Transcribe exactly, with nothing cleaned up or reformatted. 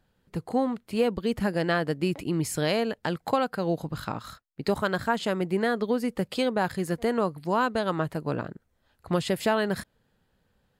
תקום, תהיה ברית הגנה הדדית עם ישראל על כל הכרוך בכך, מתוך הנחה שהמדינה הדרוזית תכיר באחיזתנו הגבוהה ברמת הגולן. כמו שאפשר לנחש...